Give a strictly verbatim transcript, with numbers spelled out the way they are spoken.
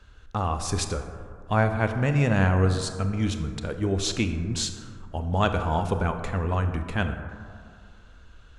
Ah, sister, I have had many an hour's amusement at your schemes on my behalf about Caroline Buchanan.